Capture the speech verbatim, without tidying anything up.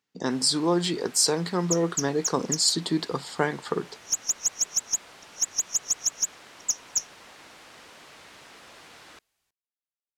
and Zoology at Senckenberg Medical Institute of Frankfurt.